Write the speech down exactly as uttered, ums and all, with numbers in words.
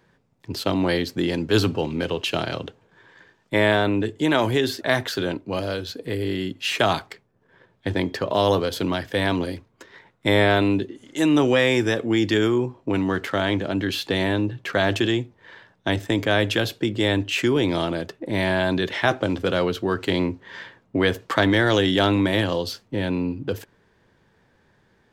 in some ways the invisible middle child. And, you know, his accident was a shock, I think, to all of us in my family. And in the way that we do when we're trying to understand tragedy, I think I just began chewing on it. And it happened that I was working with primarily young males in the